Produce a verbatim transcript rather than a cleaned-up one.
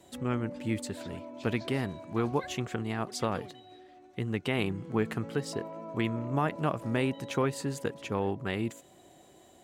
this moment beautifully, but again, we're watching from the outside. In the game, we're complicit. We might not have made the choices that Joel made.